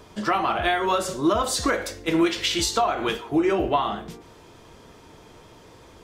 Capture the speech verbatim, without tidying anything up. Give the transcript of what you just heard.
Drama de Arewa's Love Script, in which she starred with Julio Juan.